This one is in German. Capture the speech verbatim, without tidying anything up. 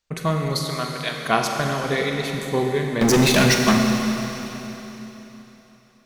Motoren musste man mit einem Gasbrenner oder Ähnlichem vorglühen, wenn sie nicht ansprang.